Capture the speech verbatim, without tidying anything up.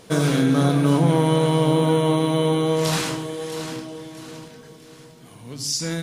منو حسین